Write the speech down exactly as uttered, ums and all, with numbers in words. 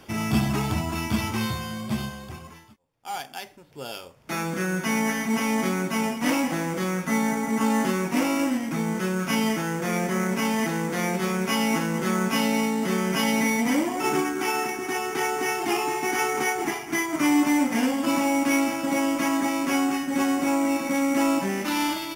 Alright, nice and slow.